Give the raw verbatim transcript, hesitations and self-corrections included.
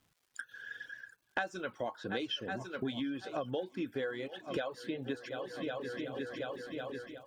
As an approximation, as an, as an approximation we use a multivariate Gaussian distribution.